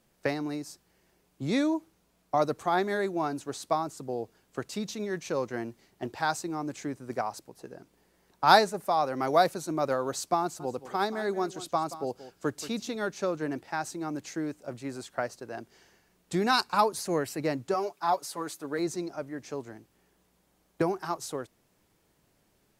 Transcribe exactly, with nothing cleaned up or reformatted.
families, you are the primary ones responsible for teaching your children and passing on the truth of the gospel to them. I as a father, my wife as a mother are responsible, the primary ones responsible for teaching our children and passing on the truth of Jesus Christ to them. Do not outsource, again, don't outsource the raising of your children. Don't outsource.